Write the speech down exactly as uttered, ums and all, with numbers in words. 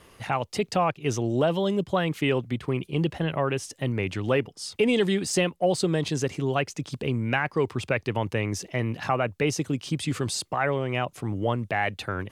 how TikTok is leveling the playing field between independent artists and major labels. In the interview, Sam also mentions that he likes to keep a macro perspective on things and how that basically keeps you from spiraling out from one bad turn